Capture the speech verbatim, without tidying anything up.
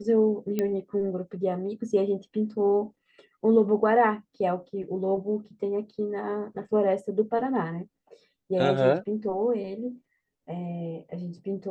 eu me reuni com um grupo de amigos e a gente pintou um lobo-guará, que é o, que, o lobo que tem aqui na, na floresta do Paraná, né? E aí a gente Aham. pintou ele, é, a gente pintou